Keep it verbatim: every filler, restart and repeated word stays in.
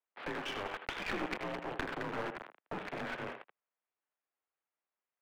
Wirtschaft, Psychologie und Gesundheit als Hilfe.